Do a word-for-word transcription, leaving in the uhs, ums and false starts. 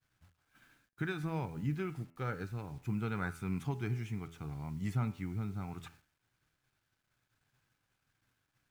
그래서 이들 국가에서 좀 전에 말씀 서두에 해주신 것처럼 이상기후 현상으로